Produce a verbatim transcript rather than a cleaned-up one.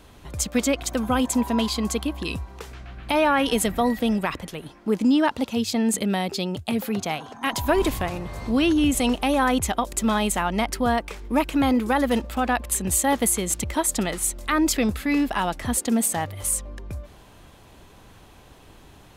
to predict the right information to give you. A I is evolving rapidly, with new applications emerging every day. At Vodafone, we're using A I to optimize our network, recommend relevant products and services to customers, and to improve our customer service.